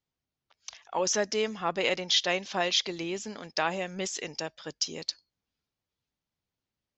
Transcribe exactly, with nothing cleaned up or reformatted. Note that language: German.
Außerdem habe er den Stein falsch gelesen und daher missinterpretiert.